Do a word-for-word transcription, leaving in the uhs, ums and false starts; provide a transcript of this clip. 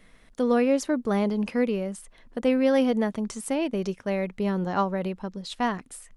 The lawyers were bland and courteous, but they really had nothing to say, they declared, beyond the already published facts.